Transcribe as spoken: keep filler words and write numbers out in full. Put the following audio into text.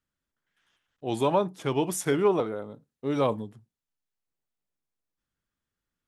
O zaman kebabı seviyorlar yani. Öyle anladım.